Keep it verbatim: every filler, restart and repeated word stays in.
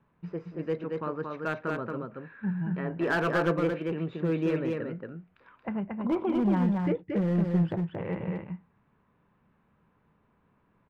Sesimi de çok fazla çıkartamadım. Yani bir arabada bile fikrimi söyleyemedim. Evet, evet. Ne dedin yani?